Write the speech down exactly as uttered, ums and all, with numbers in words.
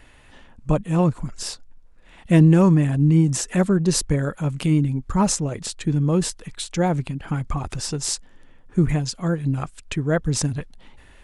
but eloquence. And no man needs ever despair of gaining proselytes to the most extravagant hypothesis, who has art enough to represent it